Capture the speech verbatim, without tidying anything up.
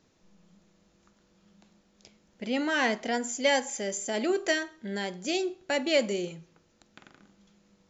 Прямая трансляция салюта на День Победы.